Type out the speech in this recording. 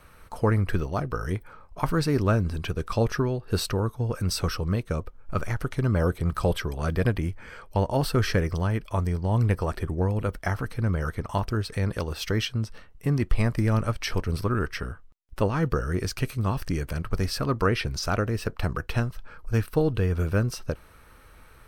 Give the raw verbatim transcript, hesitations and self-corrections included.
according to the library, offers a lens into the cultural, historical, and social makeup of African American cultural identity, while also shedding light on the long-neglected world of African American authors and illustrations in the pantheon of children's literature. The library is kicking off the event with a celebration Saturday, September tenth, with a full day of events that